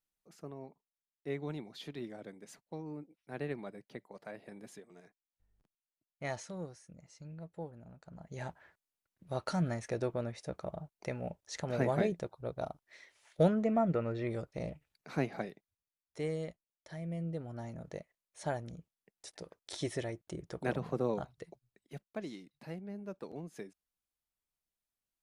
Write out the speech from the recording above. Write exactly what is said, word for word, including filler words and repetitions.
その英語にも種類があるんで、そこ慣れるまで結構大変ですよね。いや、そうですね。シンガポールなのかな。いや、わかんないですけど、どこの人かは。でも、しかもはいはい。悪いところが、オンデマンドの授業で、はいはい。で、対面でもないので、さらにちょっと聞きづらいっていうとこなろるほど。もあって。やっぱり対面だと音声